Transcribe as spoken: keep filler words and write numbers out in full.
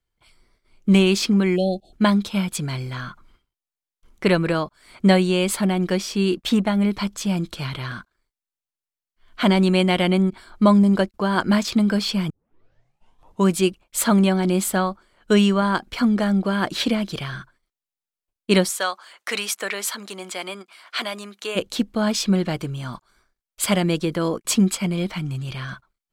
내 식물로 많게 하지 말라. 그러므로 너희의 선한 것이 비방을 받지 않게 하라. 하나님의 나라는 먹는 것과 마시는 것이 아니 오직 성령 안에서 의와 평강과 희락이라. 이로써 그리스도를 섬기는 자는 하나님께 기뻐하심을 받으며 사람에게도 칭찬을 받느니라.